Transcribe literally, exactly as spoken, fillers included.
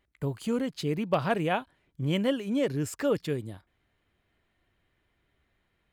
Tokyo ᱨᱮ cherry ᱵᱟᱦᱟ ᱨᱮᱭᱟᱜ ᱧᱮᱱᱮᱞ ᱤᱧᱮ ᱨᱟᱹᱥᱠᱟᱹ ᱚᱪᱚᱭᱤᱧᱟ ᱾